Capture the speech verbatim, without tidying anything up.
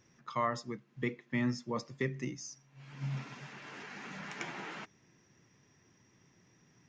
cars with big fins was the fifties.